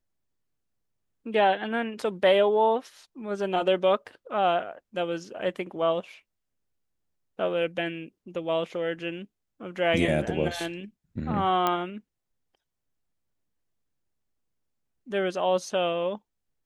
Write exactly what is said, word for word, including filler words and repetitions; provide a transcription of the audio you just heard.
Yeah, and then so Beowulf was another book uh that was I think Welsh. That would have been the Welsh origin of Yeah, dragons. the And Welsh. then Hmm. um there was also